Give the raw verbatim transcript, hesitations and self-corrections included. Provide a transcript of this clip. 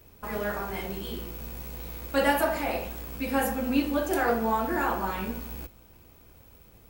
popular on the M B E. But that's okay, because when we looked at our longer outline,